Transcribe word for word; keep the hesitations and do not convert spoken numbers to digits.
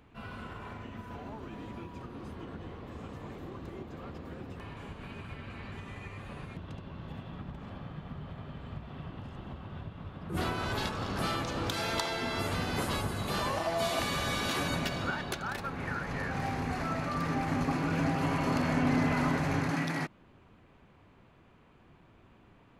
Before it even turns thirty, the twenty fourteen Dodge Grand